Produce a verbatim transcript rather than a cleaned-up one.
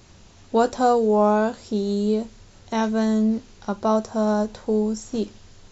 What were he even about to say?